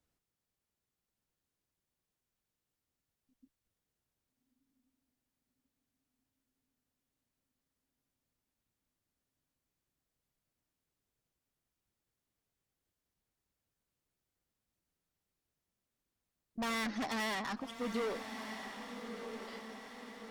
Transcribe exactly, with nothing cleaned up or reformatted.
Nah, heeh, aku setuju.